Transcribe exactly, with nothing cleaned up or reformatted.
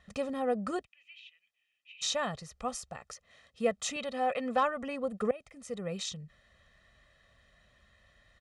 had given her a good position. She shared his prospects. He had treated her invariably with great consideration.